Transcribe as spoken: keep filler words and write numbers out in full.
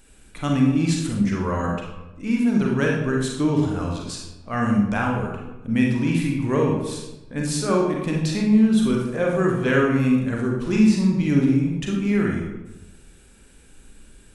Coming east from Girard, even the red brick schoolhouses are embowered amid leafy groves, and so it continues with ever-varying, ever-pleasing beauty to Erie.